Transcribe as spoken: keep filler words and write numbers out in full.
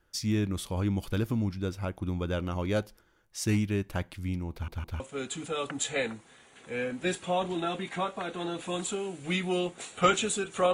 نسخه های مختلف موجود از هر کدوم و در نهایت سیر تکوین و تحت